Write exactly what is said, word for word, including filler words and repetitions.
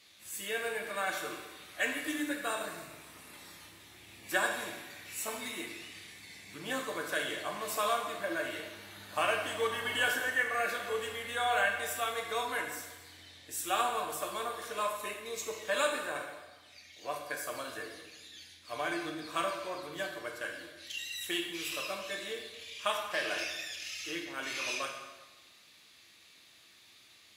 C N an international, N D T V तक डाल रहे हैं। जागिए, संभलिए, दुनिया को बचाइए, अमन सलामती फैलाइए। भारत की गोदी मीडिया से लेकर इंटरनेशनल गोदी मीडिया और एंटी इस्लामिक गवर्नमेंट्स इस्लाम और मुसलमानों के खिलाफ फेक न्यूज को फैलाते जा रहे हैं। वक्त है, समझ जाइए, हमारी भारत को और दुनिया को बचाइए, फेक न्यूज खत्म करिए, हक फैलाइए। एक मालिक अल्लाह